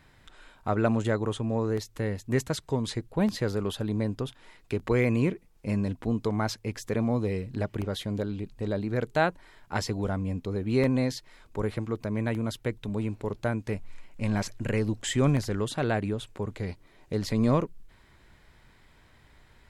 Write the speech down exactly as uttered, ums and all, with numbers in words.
Hablamos ya grosso modo de, este, de estas consecuencias de los alimentos que pueden ir en el punto más extremo de la privación de, de la libertad, aseguramiento de bienes. Por ejemplo, también hay un aspecto muy importante en las reducciones de los salarios, porque el señor